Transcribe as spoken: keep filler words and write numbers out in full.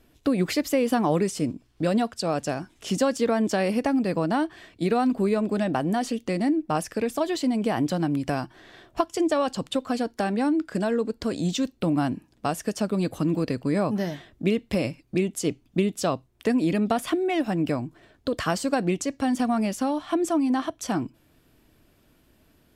또 육십 세 이상 어르신, 면역 저하자, 기저질환자에 해당되거나 이러한 고위험군을 만나실 때는 마스크를 써주시는 게 안전합니다. 확진자와 접촉하셨다면 그날로부터 이 주 동안 마스크 착용이 권고되고요. 네. 밀폐, 밀집, 밀접 등 이른바 삼밀 환경, 또 다수가 밀집한 상황에서 함성이나 합창,